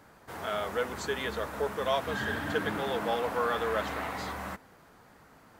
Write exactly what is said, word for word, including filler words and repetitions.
Uh, Redwood City is our corporate office and typical of all of our other restaurants.